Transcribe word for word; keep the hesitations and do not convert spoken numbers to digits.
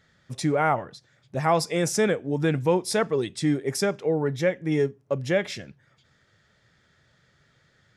of two hours. The House and Senate will then vote separately to accept or reject the objection.